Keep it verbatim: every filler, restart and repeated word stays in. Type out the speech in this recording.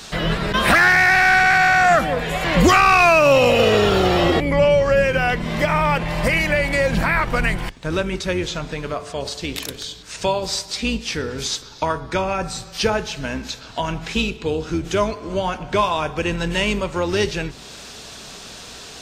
Hair grow! Glory to God, healing is happening. Now let me tell you something about false teachers. False teachers are God's judgment on people who don't want God, but in the name of religion